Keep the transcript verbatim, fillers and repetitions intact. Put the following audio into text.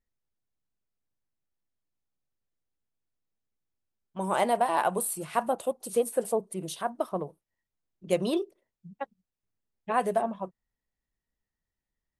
ما هو انا بقى ابصي، حابه تحطي فلفل حطي، مش حابه خلاص. جميل. بعد بقى ما احط.